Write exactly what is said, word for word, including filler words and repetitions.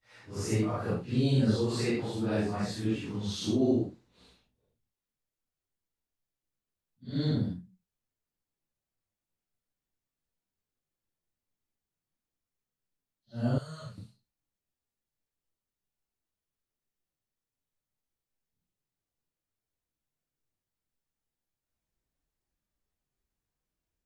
Você ir para Campinas, ou você ir para os lugares mais frios, tipo no sul. Hum. Ah.